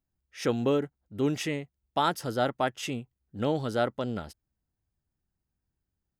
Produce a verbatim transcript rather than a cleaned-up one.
शंबर दोनशें पांच हजार पांचशीं णव हजार पन्नास